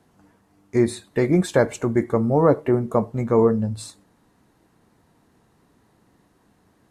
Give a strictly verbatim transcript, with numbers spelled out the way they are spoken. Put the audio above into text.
is taking steps to become more active in company governance.